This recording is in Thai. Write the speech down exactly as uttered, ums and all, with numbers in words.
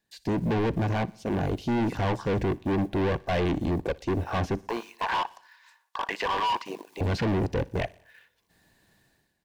สตีฟ บูธนะครับสมัยที่เขาเคยถูกยืมตัวไปอยู่กับทีมฮาร์ซิตี้นะครับก่อนที่จะมาร่วมทีมนิวคาสเซิลยูไนเต็ดเนี่ย